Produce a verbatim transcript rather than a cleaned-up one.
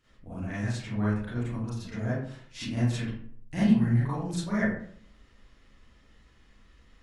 When I asked her where the coach was to drive, she answered, "Anywhere near Golden Square."